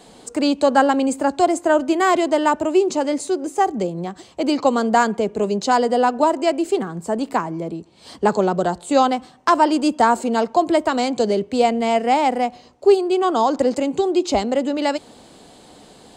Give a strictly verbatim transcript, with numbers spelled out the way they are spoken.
Scritto dall'amministratore straordinario della provincia del Sud Sardegna ed il comandante provinciale della Guardia di Finanza di Cagliari. La collaborazione ha validità fino al completamento del P N R R, quindi non oltre il trentuno dicembre duemilaventi.